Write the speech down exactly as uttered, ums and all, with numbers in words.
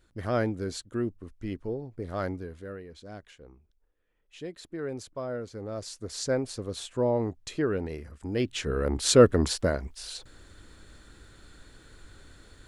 Behind this group of people, behind their various actions, Shakespeare inspires in us the sense of a strong tyranny of nature and circumstance.